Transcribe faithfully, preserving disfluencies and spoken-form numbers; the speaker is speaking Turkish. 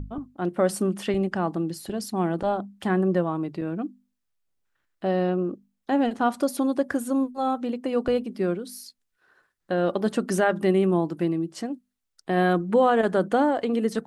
Hani personal training aldım bir süre. Sonra da kendim devam ediyorum. Ee, evet, hafta sonu da kızımla birlikte yogaya gidiyoruz. Ee, o da çok güzel bir deneyim oldu benim için. Ee, bu arada da İngilizce